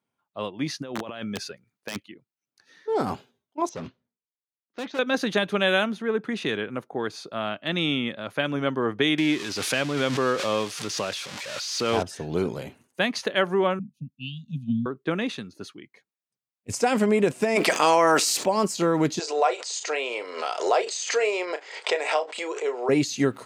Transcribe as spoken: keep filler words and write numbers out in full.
I'll at least know what I'm missing. Thank you. Oh, awesome. Thanks for that message, Antoinette Adams. Really appreciate it. And of course, uh, any uh, family member of Beatty is a family member of the Slash Filmcast. So absolutely. Thanks to everyone for donations this week. It's time for me to thank our sponsor, which is Lightstream. Lightstream can help you erase your